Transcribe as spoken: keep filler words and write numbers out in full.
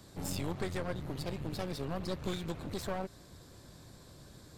Si vous pouvez dire comme ça, comme ça, mais seulement vous êtes posé beaucoup de questions.